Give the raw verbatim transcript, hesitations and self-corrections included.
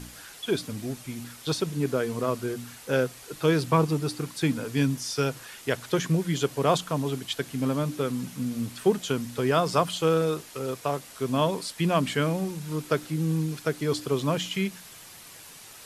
że jestem głupi, że sobie nie dają rady. To jest bardzo destrukcyjne, więc jak ktoś mówi, że porażka może być takim elementem twórczym, to ja zawsze tak no, spinam się w, takim, w takiej ostrożności